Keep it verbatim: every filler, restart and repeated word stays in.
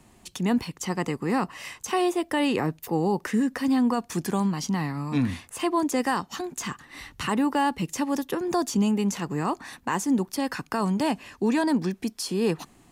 시키면 백차가 되고요. 차의 색깔이 엷고 그윽한 향과 부드러운 맛이 나요. 음. 세 번째가 황차. 발효가 백차보다 좀 더 진행된 차고요. 맛은 녹차에 가까운데 우려낸 물빛이